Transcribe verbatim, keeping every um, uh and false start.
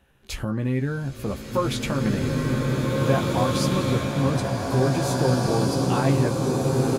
Terminator, for the first Terminator, that are some of the most gorgeous storyboards I have